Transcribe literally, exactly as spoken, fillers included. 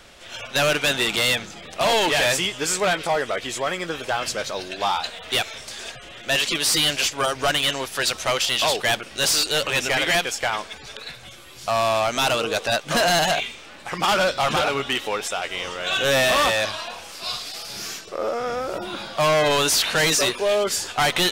That would have been the game. Oh, okay. Yeah, see, this is what I'm talking about. He's running into the down smash a lot. Yep. Imagine you would see him just r running in for his approach, and he's just oh. grabbing. This is uh, okay. He's the grab discount. Oh, Armada would have got that. Oh. Armada, Armada would be four stacking him right now. Yeah. Oh, yeah. Uh, oh, this is crazy. So close. All right, good.